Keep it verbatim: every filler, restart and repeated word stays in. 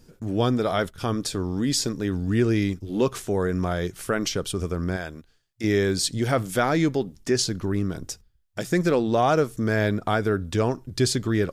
one that I've come to recently really look for in my friendships with other men is you have valuable disagreement. I think that a lot of men either don't disagree at